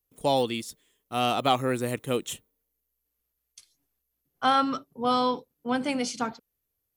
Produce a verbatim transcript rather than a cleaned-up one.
qualities uh, about her as a head coach? Um. Well, one thing that she talked